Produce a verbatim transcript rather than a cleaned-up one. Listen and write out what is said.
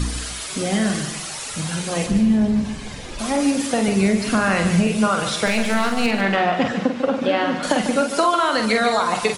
Yeah. And I'm like, man, why are you spending your time hating on a stranger on the internet? Yeah. Like, what's going on in your life?